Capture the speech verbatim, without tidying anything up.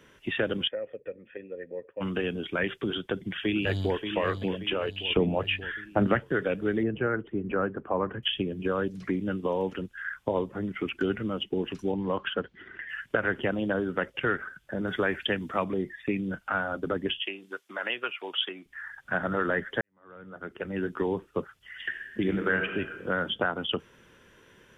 He said himself it didn't feel that he worked one day in his life because it didn't feel like work for him. He enjoyed it so much. And Victor did really enjoy it. He enjoyed the politics. He enjoyed being involved and all things was good. And I suppose if one looks at Letterkenny now, Victor in his lifetime probably seen uh, the biggest change that many of us will see uh, in our lifetime around Letterkenny, the growth of the university uh, status of